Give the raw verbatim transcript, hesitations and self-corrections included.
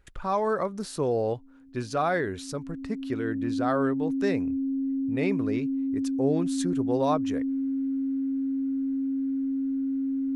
power of the soul desires some particular desirable thing, namely its own suitable object.